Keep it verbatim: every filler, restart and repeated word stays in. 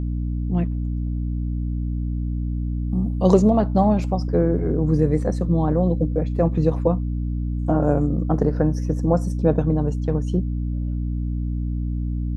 Ouais. Mmh. Heureusement maintenant, je pense que vous avez ça sûrement à Londres, on peut acheter en plusieurs fois, hem, un téléphone. Parce que c'est moi, c'est ce qui m'a permis d'investir aussi.